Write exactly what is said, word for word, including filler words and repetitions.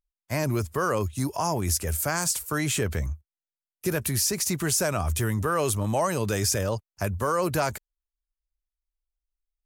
And with Burrow, you always get fast, free shipping. Get up to sixty percent off during Burrow's Memorial Day sale at burrow dot com.